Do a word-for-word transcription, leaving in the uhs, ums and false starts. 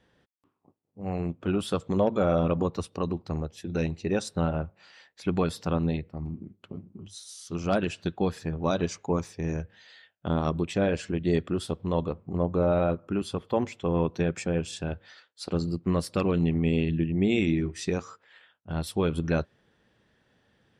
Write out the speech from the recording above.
М, Плюсов много, работа с продуктом это всегда интересно с любой стороны. Там, т- с- жаришь ты кофе, варишь кофе, а, обучаешь людей, плюсов много. Много плюсов в том, что ты общаешься с разносторонними людьми, и у всех а, свой взгляд.